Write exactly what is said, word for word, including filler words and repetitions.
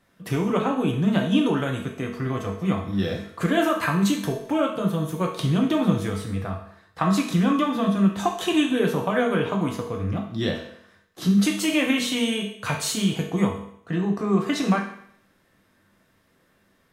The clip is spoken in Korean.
대우를 하고 있느냐 이 논란이 그때 불거졌고요. 예. 그래서 당시 돋보였던 선수가 김연경 선수였습니다. 당시 김연경 선수는 터키 리그에서 활약을 하고 있었거든요. 예. 김치찌개 회식 같이 했고요. 그리고 그 회식 맛